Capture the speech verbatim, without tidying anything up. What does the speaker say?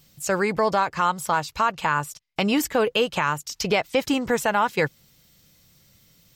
Cerebral.com slash podcast and use code ACAST to get fifteen percent off your